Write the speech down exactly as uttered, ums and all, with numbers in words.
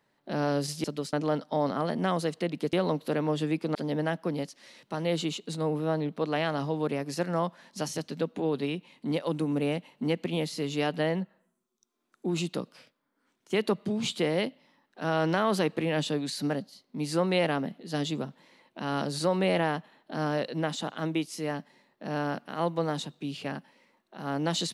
sa dostať len on. Ale naozaj vtedy, keď dielom, ktoré môže vykonať, neme nakoniec, Pán Ježiš znovu v Evanjeliu podľa Jana hovorí, ak zrno zasiate do pôdy neodumrie, neprinesie žiaden úžitok. Tieto púšte naozaj prinášajú smrť. My zomierame zaživa. Zomiera naša ambícia alebo naša pýcha. Naše